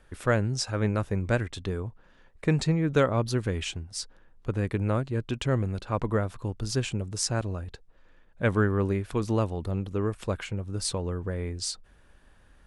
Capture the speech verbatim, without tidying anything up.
The friends, having nothing better to do, continued their observations, but they could not yet determine the topographical position of the satellite. Every relief was leveled under the reflection of the solar rays.